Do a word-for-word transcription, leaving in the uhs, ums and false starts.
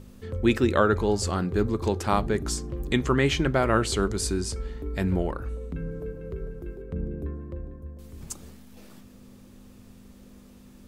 weekly articles on biblical topics, information about our services, and more.